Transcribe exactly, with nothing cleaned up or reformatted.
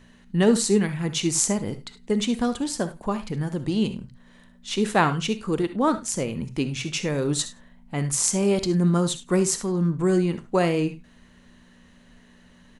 No sooner had she said it than she felt herself quite another being. She found she could at once say anything she chose, and say it in the most graceful and brilliant way.